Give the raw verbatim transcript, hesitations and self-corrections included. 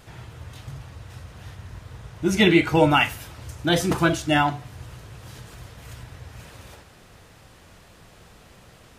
This is going to be a cool knife. Nice and quenched now.